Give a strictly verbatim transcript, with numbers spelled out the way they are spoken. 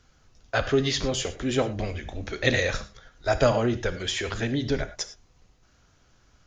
Applaudissements sur plusieurs bancs du groupe L R. La parole est à Monsieur Rémi Delatte.